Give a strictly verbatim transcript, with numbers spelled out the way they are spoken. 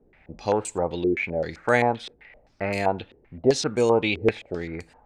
in post-revolutionary France, and Disability History